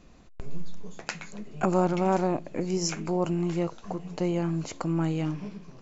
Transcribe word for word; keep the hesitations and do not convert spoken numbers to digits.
варвара визборн якутяночка моя